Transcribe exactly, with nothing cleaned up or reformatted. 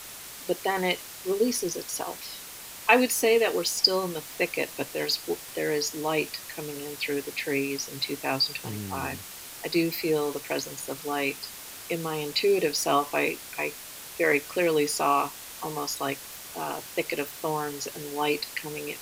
but then it releases itself. I would say that we're still in the thicket, but there's there is light coming in through the trees in two thousand twenty-five. Mm. I do feel the presence of light. In my intuitive self, I, I very clearly saw almost like a thicket of thorns and light coming